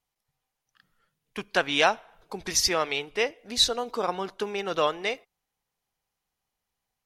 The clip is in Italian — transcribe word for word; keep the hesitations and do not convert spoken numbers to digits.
Tuttavia, complessivamente, vi sono ancora molto meno donne